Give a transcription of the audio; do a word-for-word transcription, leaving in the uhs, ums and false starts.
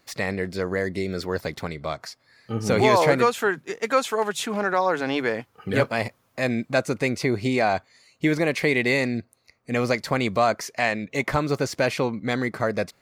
standards, a rare game is worth like twenty bucks. Mm-hmm. So he Whoa, was trying it goes to... for it goes for over two hundred dollars on eBay. Yep, yep I, and that's the thing too. He uh he was gonna trade it in, and it was like twenty bucks, and it comes with a special memory card that's